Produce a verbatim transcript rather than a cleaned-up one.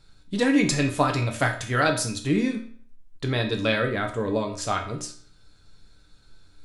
You don't intend fighting the fact of your absence, do you? Demanded Larry after a long silence.